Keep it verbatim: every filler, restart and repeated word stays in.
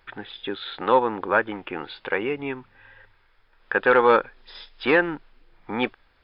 с новым гладеньким строением, которого стен не